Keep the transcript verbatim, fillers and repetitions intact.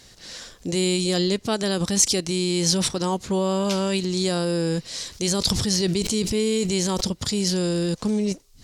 Des, il y a l'EHPAD à la Bresse qui a des offres d'emploi, il y a euh, des entreprises de B T P, des entreprises euh, communi-